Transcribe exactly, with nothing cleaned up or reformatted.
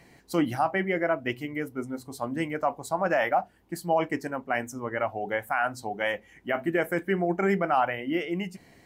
सो so, यहाँ पे भी अगर आप देखेंगे, इस बिजनेस को समझेंगे तो आपको समझ आएगा कि स्मॉल किचन अप्लायंसेस वगैरह हो गए, फैंस हो गए, या आपकी जो एफ एच पी मोटर ही बना रहे हैं, ये इन्हीं